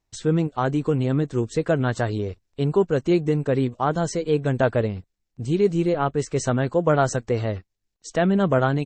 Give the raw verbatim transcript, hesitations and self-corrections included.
Swimming आदि को नियमित रूप से करना चाहिए। इनको प्रत्येक दिन करीब आधा से एक घंटा करें। धीरे धीरे आप इसके समय को बढ़ा सकते हैं। स्टेमिना बढ़ाने